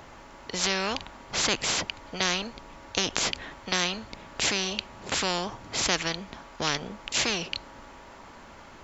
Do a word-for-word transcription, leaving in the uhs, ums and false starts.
zero six nine eight nine three four seven one three.